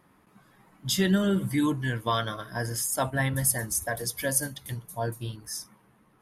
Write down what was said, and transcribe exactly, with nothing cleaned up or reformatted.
Juno viewed nirvana as a sublime essence that is present in all beings.